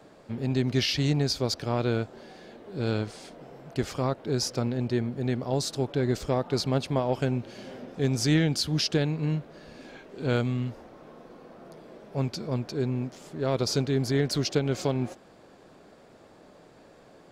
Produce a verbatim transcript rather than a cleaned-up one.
In dem Geschehnis, was gerade äh, gefragt ist, dann in dem, in dem Ausdruck, der gefragt ist, manchmal auch in, in Seelenzuständen. Ähm, und, und in, ja, das sind eben Seelenzustände von